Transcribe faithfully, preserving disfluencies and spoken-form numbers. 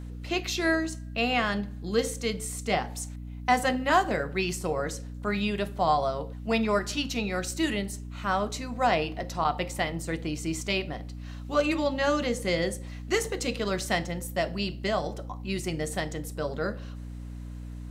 pictures, and listed steps as another resource for you to follow when you're teaching your students how to write a topic sentence or thesis statement. What you will notice is this particular sentence that we built using the sentence builder